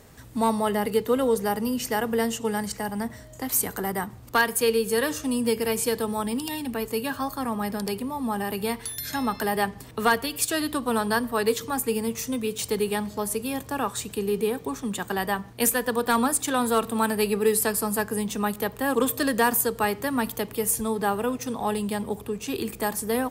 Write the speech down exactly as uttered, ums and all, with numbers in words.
muammolarga to'la o'zlarining ishlari bilan shug'ullanishlarini tavsiya qiladi. Partiya lideri shuningdek Rossiya tomonining ayni paytdagi xalqaro maydondagi muammolariga shama qiladi va tekis joyda to'polondan foyda chiqmasligini tushunib yetishdi degan xulosaga ertaroq shekilli deya qo'shimcha qiladi. Eslatib o'tamiz, Chilonzor tumanidagi bir yuz sakson sakkizinchi maktabda rus tili darsi payti maktabga sinov davri uchun olingan o'qituvchi ilk darsidayoq